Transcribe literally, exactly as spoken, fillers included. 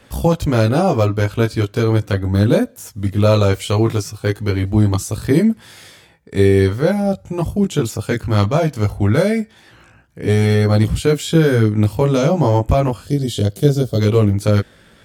פחות מענה, אבל בהחלט יותר מתגמלת, בגלל האפשרות לשחק בריבוי מסכים, והתנוחות של לשחק מהבית וכולי. אני חושב שנכון להיום, המפה הנוכחית היא שהכסף הגדול נמצא